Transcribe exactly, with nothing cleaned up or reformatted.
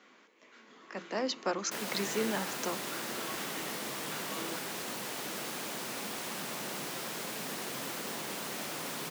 Катаюсь по русской грязи на авто.